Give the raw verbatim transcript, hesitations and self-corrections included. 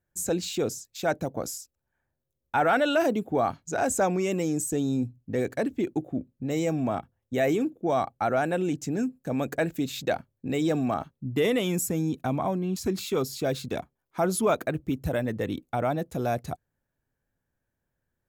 Celsius sha takwas. A ranar Lahadi kuwa za a samu yanayin sanyi daga ƙarfe uku na yamma, yayin kuwa a ranar Litinin kamar ƙarfe shida na yamma da yanayin sanyi a ma'aunin Celsius sha shida har zuwa ƙarfe tara na dare a ranar Talata.